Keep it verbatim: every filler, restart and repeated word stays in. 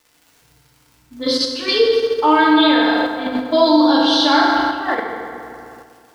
The streets are narrow and full of sharp turns.